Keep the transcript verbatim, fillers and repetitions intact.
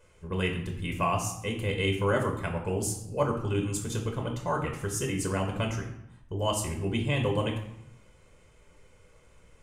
Related to P FAS, aka forever chemicals, water pollutants which have become a target for cities around the country. The lawsuit will be handled on a